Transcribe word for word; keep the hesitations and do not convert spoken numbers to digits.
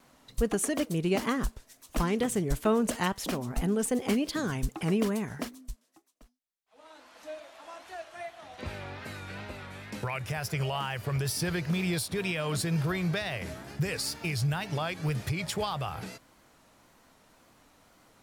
with the Civic Media app. Find us in your phone's app store and listen anytime, anywhere. Broadcasting live from the Civic Media Studios in Green Bay, this is Nightlight with Pete Schwaba.